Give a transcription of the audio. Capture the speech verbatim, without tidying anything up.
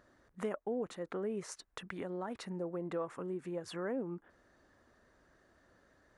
There ought at least to be a light in the window of Olivia's room.